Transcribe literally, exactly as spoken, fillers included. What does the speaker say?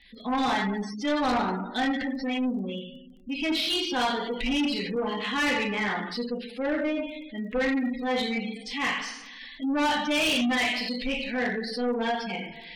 On and still on, uncomplainingly, because she saw that the painter who had high renown took a fervid and burning pleasure in his tasks, and wrought day and night to depict her who so loved him,